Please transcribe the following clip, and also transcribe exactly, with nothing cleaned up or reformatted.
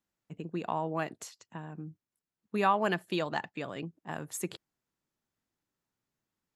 I think we all want, um, we all want to feel that feeling of security.